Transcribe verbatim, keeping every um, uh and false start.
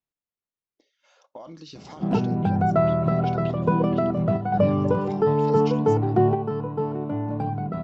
Ordentliche Fahrradstellplätze bieten eine stabile Vorrichtung, bei der man sein Fahrrad festschließen kann.